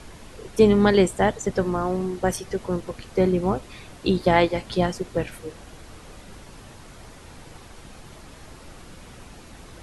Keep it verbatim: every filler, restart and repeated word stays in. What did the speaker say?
tiene un malestar, se toma un vasito con un poquito de limón y ya ella queda súper full.